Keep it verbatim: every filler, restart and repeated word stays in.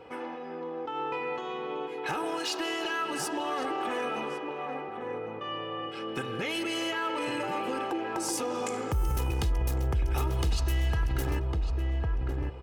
I wish that I was more clever, then maybe our love would soar.